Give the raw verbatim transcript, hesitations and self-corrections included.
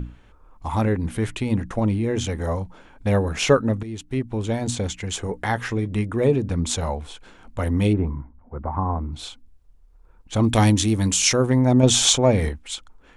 one hundred fifteen or twenty years ago, there were certain of these people's ancestors who actually degraded themselves by mating with the Hans, sometimes even serving them as slaves,